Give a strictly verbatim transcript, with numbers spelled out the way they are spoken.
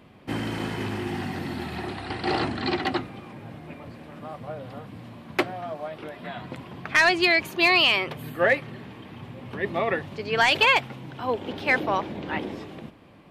How was your experience? It was great. Great motor. Did you like it? Oh, be careful. Nice.